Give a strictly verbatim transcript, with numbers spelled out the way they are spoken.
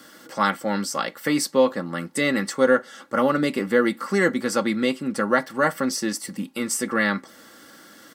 platforms like Facebook and LinkedIn and Twitter, but I want to make it very clear because I'll be making direct references to the Instagram